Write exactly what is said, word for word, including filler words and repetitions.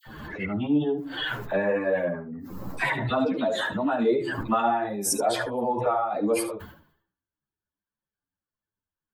É... Nada demais, não malhei, mas acho que eu vou voltar. Eu gosto